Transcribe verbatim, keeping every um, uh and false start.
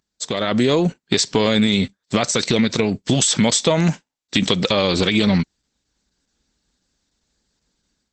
S Arábiou je spojený dvadsať kilometrov plus mostom, týmto uh, s regiónom.